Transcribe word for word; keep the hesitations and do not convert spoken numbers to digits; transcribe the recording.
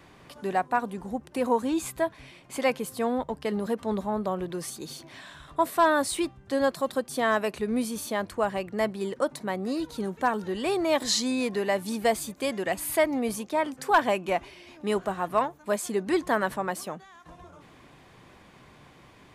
de la part du groupe terroriste? C'est la question auquel nous répondrons dans le dossier. Enfin, suite de notre entretien avec le musicien touareg Nabil Othmani qui nous parle de l'énergie et de la vivacité de la scène musicale touareg. Mais auparavant, voici le bulletin d'information.